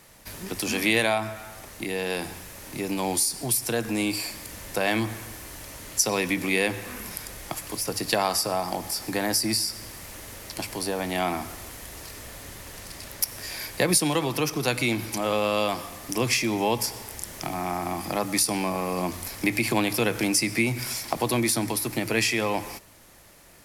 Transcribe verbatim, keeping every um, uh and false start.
Pretože viera je jednou z ústredných tém celej Biblie a v podstate ťahá sa od Genesis až po zjavenie Jána. Ja by som robil trošku taký e, dlhší úvod a rád by som e, vypichol niektoré princípy a potom by som postupne prešiel